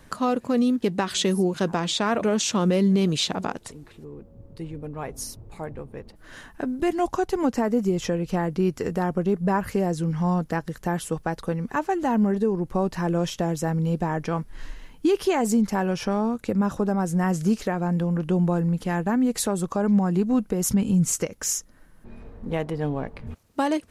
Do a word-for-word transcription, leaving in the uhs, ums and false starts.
کار کنیم که بخش حقوق بشر را شامل نمی شود. به نکات متعددی اشاره کردید. درباره برخی از اونها دقیق‌تر صحبت کنیم. اول در مورد اروپا و تلاش در زمینه برجام. یکی از این تلاش‌ها که من خودم از نزدیک روند اون رو دنبال می‌کردم یک سازوکار مالی بود به اسم اینستکس. بله،